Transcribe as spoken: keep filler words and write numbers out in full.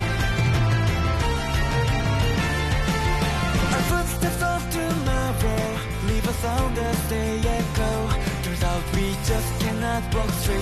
Our footsteps of tomorrow leave us on the stay and go. Turns out we just cannot walk straight.